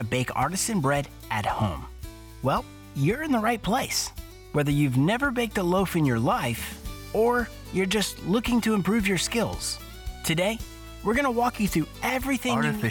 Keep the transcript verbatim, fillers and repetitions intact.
bake artisan bread at home? Well, you're in the right place. Whether you've never baked a loaf in your life, or you're just looking to improve your skills, today, we're going to walk you through everything you need.